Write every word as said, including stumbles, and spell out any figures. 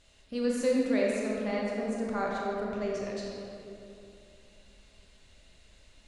He was soon dressed and plans for his departure were completed.